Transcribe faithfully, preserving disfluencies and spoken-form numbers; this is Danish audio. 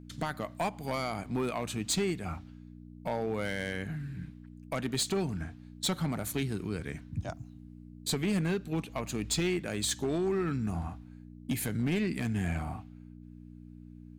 bare gør oprør mod autoriteter og, øh, og det bestående, så kommer der frihed ud af det. Ja. Så vi har nedbrudt autoriteter i skolen og i familierne og